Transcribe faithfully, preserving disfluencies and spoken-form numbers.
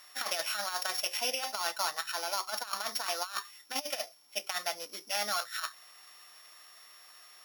ค่ะเดี๋ยวทางเราจะเช็คให้เรียบร้อยก่อนนะคะแล้วเราก็จะมั่นใจว่าไม่ให้เกิดเหตุการณ์แบบนี้อีกแน่นอนค่ะ